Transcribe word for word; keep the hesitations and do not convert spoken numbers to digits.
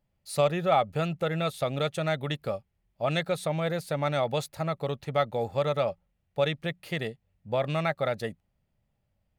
ଶରୀର ଆଭ୍ୟନ୍ତରୀଣ ସଂରଚନାଗୁଡ଼ିକ ଅନେକ ସମୟରେ ସେମାନେ ଅବସ୍ଥାନ କରୁଥିବା ଗହ୍ୱରର ପରିପ୍ରେକ୍ଷୀରେ ବର୍ଣ୍ଣନା କରାଯାଇଥାଏ ।